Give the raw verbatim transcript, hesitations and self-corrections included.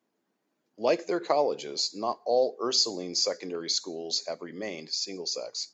Like their colleges, not all Ursuline secondary schools have remained single-sex.